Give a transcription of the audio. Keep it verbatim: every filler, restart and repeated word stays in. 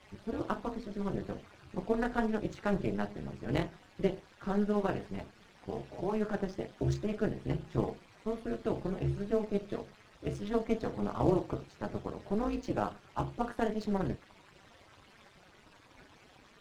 それを圧迫してしまうんですよ。まあ、こんな感じの位置関係になってますよね。で、肝臓がですね、こう、こういう形で押していくんですね、腸。そうすると、この S 状結腸、S 状結腸、この青くしたところ、この位置が圧迫されてしまうんです。